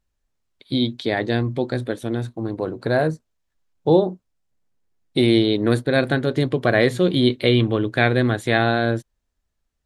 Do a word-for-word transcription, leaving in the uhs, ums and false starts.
y que hayan pocas personas como involucradas, o eh, no esperar tanto tiempo para eso y, e involucrar demasiadas